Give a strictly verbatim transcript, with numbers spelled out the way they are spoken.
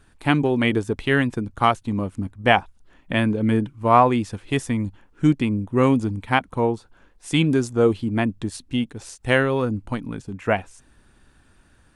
Campbell made his appearance in the costume of Macbeth, and amid volleys of hissing, hooting, groans, and catcalls, seemed as though he meant to speak a sterile and pointless address.